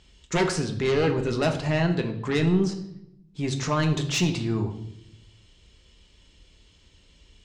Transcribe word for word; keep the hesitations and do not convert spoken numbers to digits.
strokes his beard with his left hand and grins. He is trying to cheat you.